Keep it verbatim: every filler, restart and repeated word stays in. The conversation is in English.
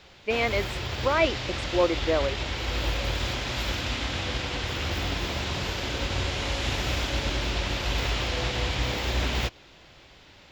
Van is right, exploded Billy.